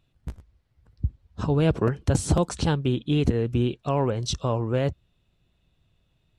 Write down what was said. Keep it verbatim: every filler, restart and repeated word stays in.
However, the socks can be either be orange or red.